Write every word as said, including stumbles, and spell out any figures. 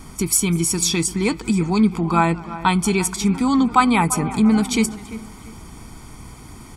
В семьдесят шесть лет его не пугает, а интерес к чемпиону понятен. Именно в честь